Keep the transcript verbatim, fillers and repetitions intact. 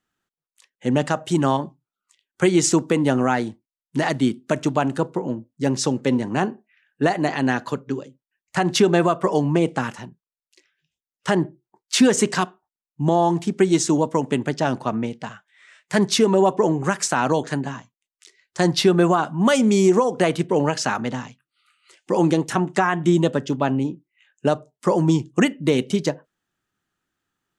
เห็นไหมครับพี่น้องพระเยซูเป็นอย่างไรในอดีตปัจจุบันก็พระองค์ยังทรงเป็นอย่างนั้นและในอนาคตด้วยท่านเชื่อไหมว่าพระองค์เมตตาท่านท่านเชื่อสิครับมองที่พระเยซูว่าพระองค์เป็นพระเจ้าแห่งความเมตตาท่านเชื่อไหมว่าพระองค์รักษาโรคท่านได้ท่านเชื่อไหมว่าไม่มีโรคใดที่พระองค์รักษาไม่ได้พระองค์ยังทำการดีในปัจจุบันนี้และพระองค์มีฤทธิ์เดชที่จะ